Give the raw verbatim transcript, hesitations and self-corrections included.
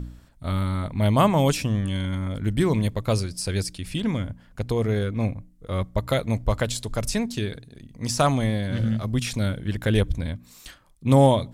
Моя мама очень любила мне показывать советские фильмы, которые, ну, по, ну, по качеству картинки не самые mm-hmm. обычно великолепные. Но